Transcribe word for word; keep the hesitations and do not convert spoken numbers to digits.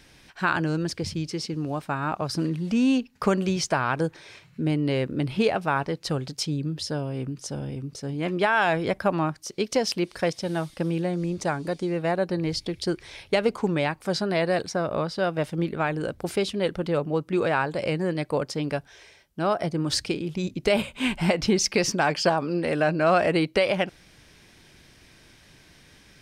har noget, man skal sige til sin mor og far, og sådan lige, kun lige startet. Men, øh, men her var det tolvte time, så, øh, så, øh, så jamen, jeg, jeg kommer ikke til at slippe Christian og Camilla i mine tanker. De vil være der det næste stykke tid. Jeg vil kunne mærke, for sådan er det altså også at være familievejleder. Professionelt på det område bliver jeg aldrig andet, end jeg går og tænker, nå, er det måske lige i dag, at de skal snakke sammen, eller nå, er det i dag, han...